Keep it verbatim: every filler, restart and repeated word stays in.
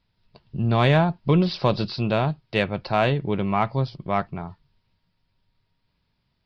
Neuer Bundesvorsitzender der Partei wurde Markus Wagner.